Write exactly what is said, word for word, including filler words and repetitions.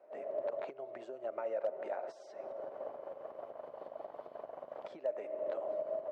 detto che non bisogna mai arrabbiarsi? Chi l'ha detto?